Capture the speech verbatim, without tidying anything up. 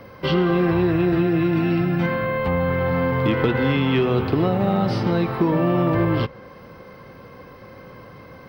И под ее атласной кожей